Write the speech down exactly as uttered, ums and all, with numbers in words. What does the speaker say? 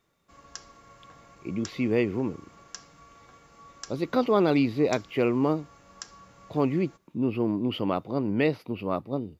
et du surveiller vous-même. Parce que quand on analyse actuellement, conduite, nous, nous sommes à apprendre, messe, nous sommes à apprendre.